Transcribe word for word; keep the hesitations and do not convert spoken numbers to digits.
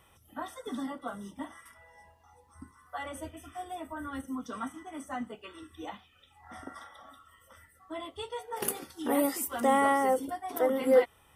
¿Vas a ayudar a tu amiga? Parece que su teléfono es mucho más interesante que limpiar. ¿Para qué gastar energía si tu amiga obsesiva de Rocket